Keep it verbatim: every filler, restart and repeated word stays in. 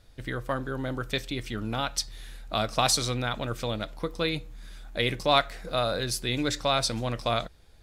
if you're a Farm Bureau member, fifty if you're not. Uh, classes on that one are filling up quickly. eight o'clock uh, is the English class, and one o'clock